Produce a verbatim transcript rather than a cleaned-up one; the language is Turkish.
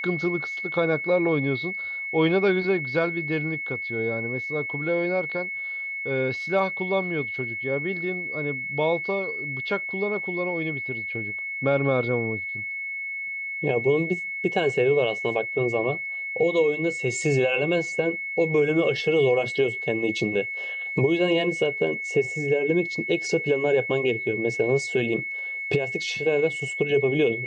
sıkıntılı kısıtlı kaynaklarla oynuyorsun. Oyuna da güzel güzel bir derinlik katıyor yani. Mesela Kubilay oynarken e, silah kullanmıyordu çocuk ya. Bildiğin hani balta, bıçak kullana kullana oyunu bitirdi çocuk. Mermi harcamamak için. Ya bunun bir, bir tane sebebi var aslında baktığın zaman. O da oyunda sessiz ilerlemezsen o bölümü aşırı zorlaştırıyorsun kendi içinde. Bu yüzden yani zaten sessiz ilerlemek için ekstra planlar yapman gerekiyor. Mesela nasıl söyleyeyim? Plastik şişelerden susturucu yapabiliyordum.